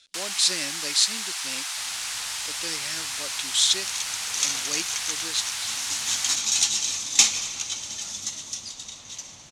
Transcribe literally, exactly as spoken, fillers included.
Once in, they seem to think that they have but to sit and wait for visitors.